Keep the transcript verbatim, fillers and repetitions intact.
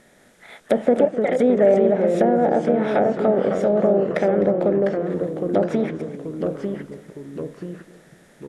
بس كانت لذيذة يعني، بحسها بقى فيها حركة وإثارة والكلام ده كله لطيف.